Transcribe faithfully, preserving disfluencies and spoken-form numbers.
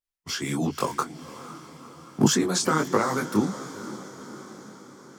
Útok. Musíme stát práve tu?